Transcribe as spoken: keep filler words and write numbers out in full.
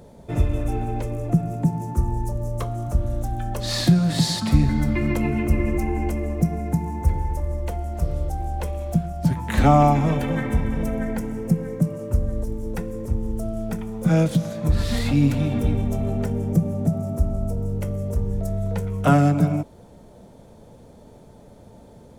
So still, the call of the sea, and